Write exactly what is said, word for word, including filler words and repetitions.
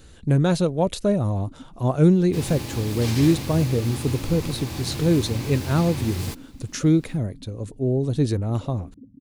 no matter what they are, are only effectual when used by him for the purpose of disclosing, in our view, the true character of all that is in our heart.